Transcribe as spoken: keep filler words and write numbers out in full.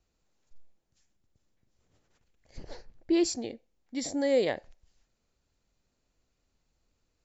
песни диснея